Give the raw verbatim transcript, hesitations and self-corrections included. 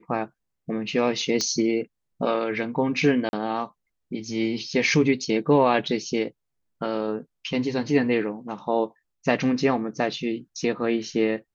块，我们需要学习呃人工智能啊，以及一些数据结构啊这些呃偏计算机的内容，然后在中间我们再去结合一些